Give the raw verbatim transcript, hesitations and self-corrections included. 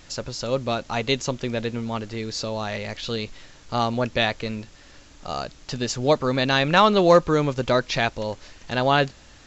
this episode, but I did something that I didn't want to do, so I actually um, went back and uh, to this warp room, and I am now in the warp room of the Dark Chapel, and I wanted